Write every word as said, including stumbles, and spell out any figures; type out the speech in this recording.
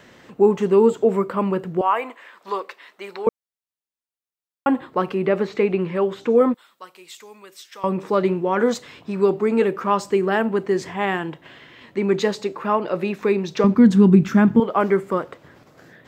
Woe to those overcome with wine. Look, the Lord like a devastating hailstorm, like a storm with strong flooding waters. He will bring it across the land with his hand. The majestic crown of Ephraim's drunkards will be trampled underfoot.